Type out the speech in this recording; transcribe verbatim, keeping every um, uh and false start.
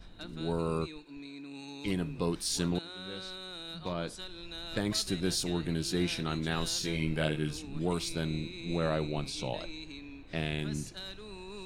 were in a boat similar to this, but thanks to this organization, I'm now seeing that it is worse than where I once saw it. And